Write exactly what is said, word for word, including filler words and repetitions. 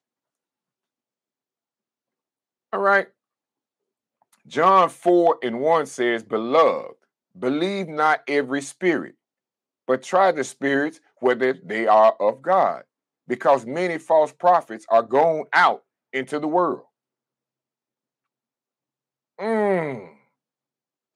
All right. John four and one says, beloved, believe not every spirit, but try the spirits whether they are of God, because many false prophets are gone out into the world. Mm.